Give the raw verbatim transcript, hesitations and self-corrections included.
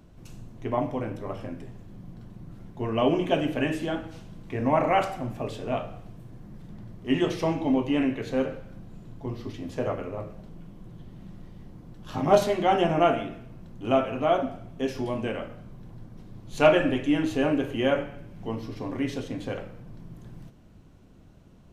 que van por entre la gente, con la única diferencia que no arrastran falsedad. Ellos son como tienen que ser, con su sincera verdad. Jamás engañan a nadie, la verdad es su bandera. Saben de quién se han de fiar con su sonrisa sincera.